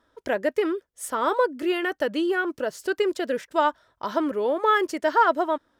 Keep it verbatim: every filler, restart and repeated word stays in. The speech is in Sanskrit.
प्रगतिं, सामग्र्येण तदीयां प्रस्तुतिं च दृष्ट्वा अहं रोमाञ्चितः अभवम्।